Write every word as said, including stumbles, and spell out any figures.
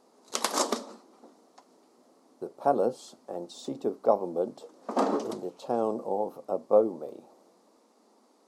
the palace and seat of government in the town of Abomey.